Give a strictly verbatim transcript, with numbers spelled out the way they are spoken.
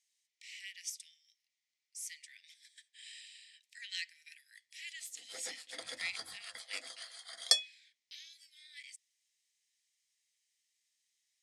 pedestal syndrome, for lack of a better word. Pedestal syndrome, right? So it's like, all we want is